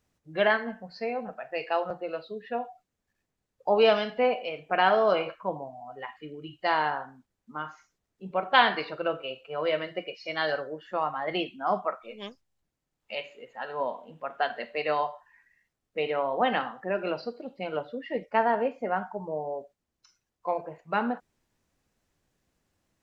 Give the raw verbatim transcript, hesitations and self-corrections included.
grandes museos, me parece que cada uno tiene lo suyo. Obviamente el Prado es como la figurita más importante, yo creo que, que obviamente que llena de orgullo a Madrid, ¿no? Porque es, Ujú. es, es algo importante, pero, pero bueno, creo que los otros tienen lo suyo y cada vez se van como, como que van